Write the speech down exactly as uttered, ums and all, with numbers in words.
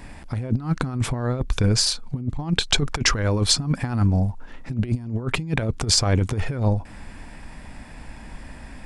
I had not gone far up this when Pont took the trail of some animal and began working it up the side of the hill.